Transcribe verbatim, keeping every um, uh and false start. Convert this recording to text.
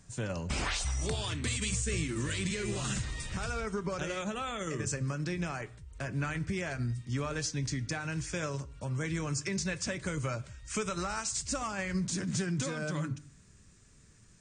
Phil. One B B C Radio One. Hello, everybody. Hello, hello. It is a Monday night at nine p m. You are listening to Dan and Phil on Radio One's Internet Takeover for the last time. Dun, dun, dun. Dun, dun.